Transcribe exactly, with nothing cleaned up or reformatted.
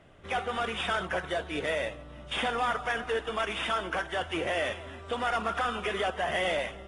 क्या तुम्हारी शान घट जाती है? शलवार पहनते हुए तुम्हारी शान घट जाती है, तुम्हारा मकाम गिर जाता है।